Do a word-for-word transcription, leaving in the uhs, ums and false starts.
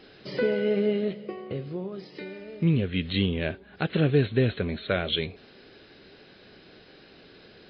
É você. Minha vidinha, através desta mensagem,